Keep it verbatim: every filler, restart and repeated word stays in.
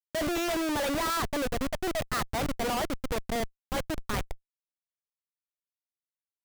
จะดีมีมารยาทหรือจะขึ้นไปตัดแล้วจะร้อยถึงสิบเอ็ดโมงค่อยขึ้นไป